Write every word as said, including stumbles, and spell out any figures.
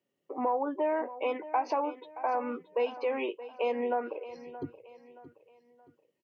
Mulder en Assault and Battery en Londres.